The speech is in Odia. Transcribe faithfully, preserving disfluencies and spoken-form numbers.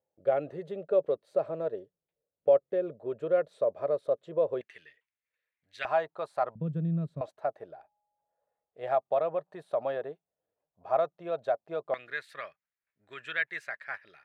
ଗାନ୍ଧିଜୀଙ୍କ ପ୍ରୋତ୍ସାହନରେ ପଟେଲ ଗୁଜରାଟ ସଭାର ସଚିବ ହୋଇଥିଲେ, ଯାହା ଏକ ସାର୍ବଜନୀନ ସଂସ୍ଥା ଥିଲା। ଏହା ପରବର୍ତ୍ତୀ ସମୟରେ ଭାରତୀୟ ଜାତୀୟ କଂଗ୍ରେସର ଗୁଜରାଟୀ ଶାଖା ହେଲା।